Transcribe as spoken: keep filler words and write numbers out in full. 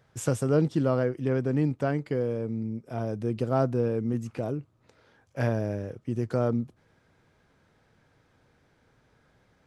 Ça, ça donne qu'il aurait, il avait donné une tank euh, à- de grade euh, médical. Euh, puis il était comme,